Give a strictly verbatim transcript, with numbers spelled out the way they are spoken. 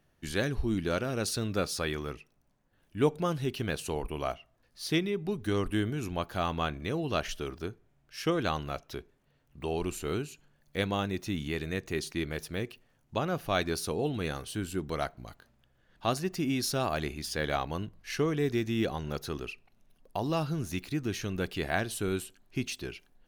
güzel huyları arasında sayılır. Lokman Hekim'e sordular. Seni bu gördüğümüz makama ne ulaştırdı? Şöyle anlattı. Doğru söz, emaneti yerine teslim etmek, bana faydası olmayan sözü bırakmak. Hazreti İsa aleyhisselamın şöyle dediği anlatılır. Allah'ın zikri dışındaki her söz hiçtir.